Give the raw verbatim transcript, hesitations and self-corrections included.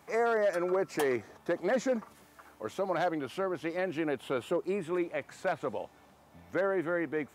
area in which a technician or someone having to service the engine, it's uh, so easily accessible. Very, very big